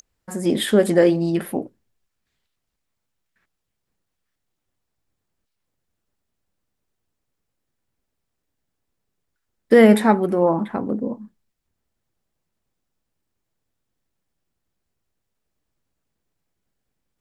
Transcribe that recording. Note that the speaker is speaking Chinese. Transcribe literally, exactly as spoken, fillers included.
自己设计的衣服。对，差不多，差不多。